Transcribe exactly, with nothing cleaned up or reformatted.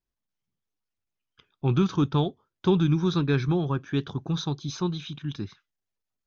En d'autres temps, tant de nouveaux engagements auraient pu être consentis sans difficulté.